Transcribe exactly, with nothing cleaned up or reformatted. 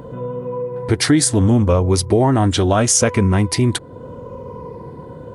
Patrice Lumumba was born on July second nineteen twenty.